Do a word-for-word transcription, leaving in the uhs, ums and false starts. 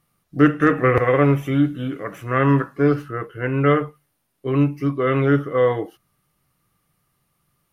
Bitte bewahren Sie die Arzneimittel für Kinder unzugänglich auf.